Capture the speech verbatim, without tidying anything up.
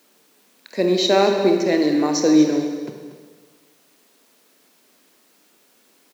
Kanisha, Quinten and Marcelino